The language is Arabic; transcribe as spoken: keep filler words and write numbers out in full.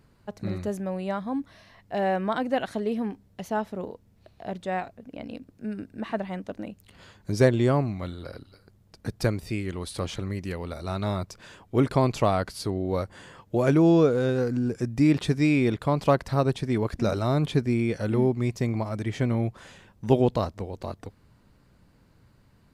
ملتزمة وياهم، آه ما أقدر أخليهم أسافر وأرجع، يعني ما حد راح ينطرني. زين اليوم التمثيل والسوشيال ميديا والإعلانات والكونتراكتس و وقالوا الديل كذي، الكونتراكت هذا كذي، وقت الإعلان كذي، قالوا ميتينج ما أدري شنو، ضغوطات ضغوطات